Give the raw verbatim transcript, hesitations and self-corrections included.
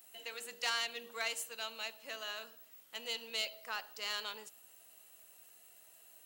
There was a diamond bracelet on my pillow, and then Mick got down on his